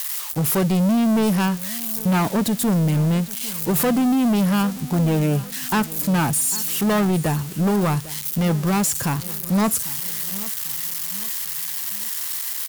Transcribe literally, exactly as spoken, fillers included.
ụfọdụ n'ime ha na ọtụtụ mmemme. Ụfọdụ n'ime ha gụnyere Arkansas, Florida, Iowa, Nebraska, North